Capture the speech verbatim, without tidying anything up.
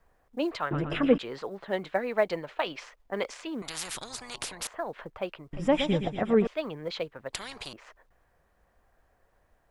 Meantime, the cabbages all turned very red in the face, and it seemed as if old Nick himself had taken possession of everything in the shape of a timepiece.